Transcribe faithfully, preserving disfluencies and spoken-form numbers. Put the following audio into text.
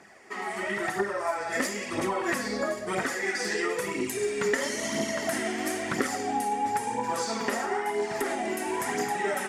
You need to realize that he's the one that's going to answer your need. But sometimes, you got to